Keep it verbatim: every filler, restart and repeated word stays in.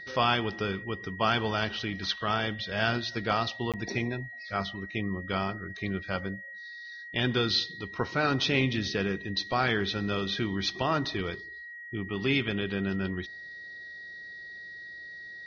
what the what the Bible actually describes as the gospel of the kingdom, gospel of the kingdom of God or the kingdom of heaven, and does the profound changes that it inspires in those who respond to it, who believe in it, and, and then